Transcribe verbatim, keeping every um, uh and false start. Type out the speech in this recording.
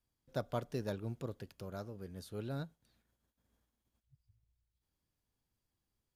parte de algún protectorado Venezuela.